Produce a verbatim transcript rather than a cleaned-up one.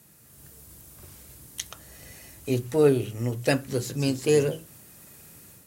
E depois, no tempo da sementeira,